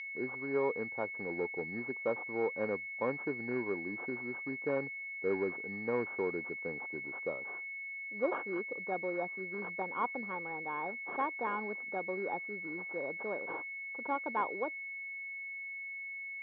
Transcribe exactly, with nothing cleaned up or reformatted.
Israel impacting a local music festival, and a bunch of new releases this weekend. There was no shortage of things to discuss. This week, W F U V's Ben Oppenheimer and I sat down with W F U V's Jared Joyce to talk about what